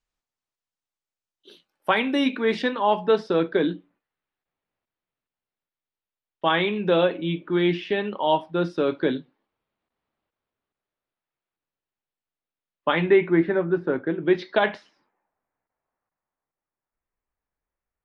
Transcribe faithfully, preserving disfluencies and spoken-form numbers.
Find the equation of the circle. Find the equation of the circle. Find the equation of the circle which cuts